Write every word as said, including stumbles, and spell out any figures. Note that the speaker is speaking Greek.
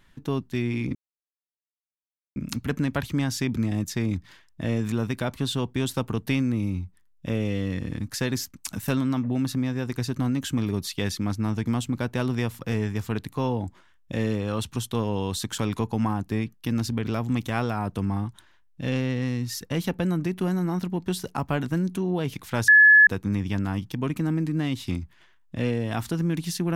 το ότι πρέπει να υπάρχει μια σύμπνοια, έτσι. Ε, δηλαδή κάποιος ο οποίος θα προτείνει, ε, ξέρεις, θέλω να μπούμε σε μια διαδικασία να ανοίξουμε λίγο τη σχέση μας, να δοκιμάσουμε κάτι άλλο δια, ε, διαφορετικό ε, ως προς το σεξουαλικό κομμάτι και να συμπεριλάβουμε και άλλα άτομα. Ε, έχει απέναντί του έναν άνθρωπο ο οποίος δεν του έχει εκφράσει την ίδια ανάγκη και μπορεί και να μην την έχει. Ε, αυτό δημιουργεί σίγουρα